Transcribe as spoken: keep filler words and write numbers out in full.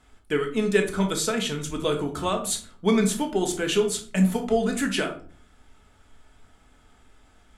There are in-depth conversations with local clubs, women's football specials, and football literature.